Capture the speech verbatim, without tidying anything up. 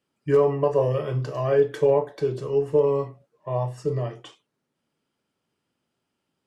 Your mother and I talked it over half the night.